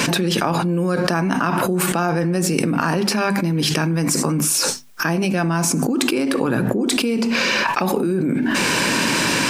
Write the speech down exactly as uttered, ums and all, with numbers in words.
natürlich auch nur dann abrufbar, wenn wir sie im Alltag, nämlich dann, wenn es uns einigermaßen gut geht oder gut geht, auch üben.